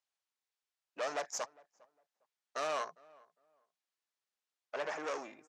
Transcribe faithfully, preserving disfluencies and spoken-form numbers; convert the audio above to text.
لو انا لعبت صح. اه، لعبه حلوه قوي.